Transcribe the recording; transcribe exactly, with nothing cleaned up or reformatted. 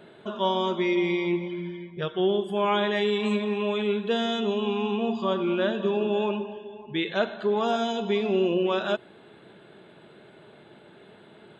يطوف عليهم ولدان مخلدون بأكواب وأكواب